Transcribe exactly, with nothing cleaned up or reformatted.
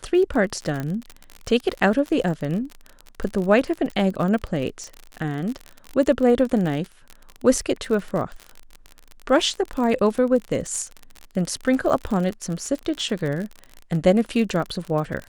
three parts done, take it out of the oven, put the white of an egg on a plate, and, with the blade of the knife, whisk it to a froth. Brush the pie over with this, then sprinkle upon it some sifted sugar, and then a few drops of water.